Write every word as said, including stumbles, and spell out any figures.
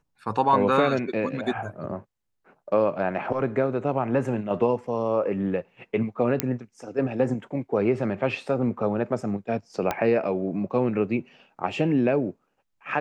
فطبعا هو ده فعلا شيء مهم اه جدا. آه. اه يعني حوار الجودة طبعا لازم النظافة، ال- المكونات اللي انت بتستخدمها لازم تكون كويسة. ما ينفعش تستخدم مكونات مثلا منتهية الصلاحية او مكون رديء، عشان لو